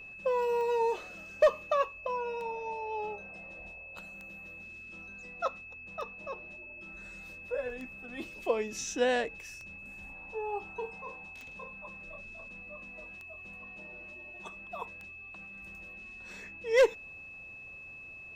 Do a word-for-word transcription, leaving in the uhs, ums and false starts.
thirty-three point six. Yeah.